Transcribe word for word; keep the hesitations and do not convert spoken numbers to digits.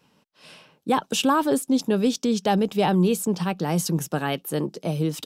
Ja, Schlaf ist nicht nur wichtig, damit wir am nächsten Tag leistungsbereit sind. Er hilft